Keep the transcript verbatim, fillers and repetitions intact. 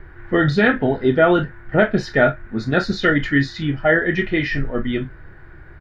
For example, a valid "prepiska" was necessary to receive higher education or be